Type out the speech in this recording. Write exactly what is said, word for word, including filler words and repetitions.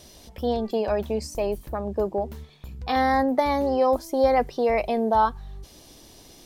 P N G or just saved from Google, and then you'll see it appear in the